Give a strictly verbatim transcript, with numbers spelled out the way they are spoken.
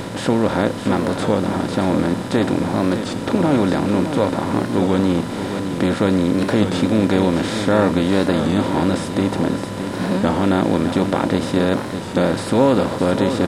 收入还蛮不错的哈。像我们这种的话，我们通常有两种做法哈。如果你比如说你你可以提供给我们十二个月的银行的 statement， 然后呢，我们就把这些呃所有的和这些